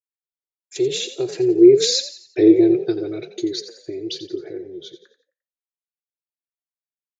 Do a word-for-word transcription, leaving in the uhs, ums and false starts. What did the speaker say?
Fish often weaves pagan and anarchist themes into her music.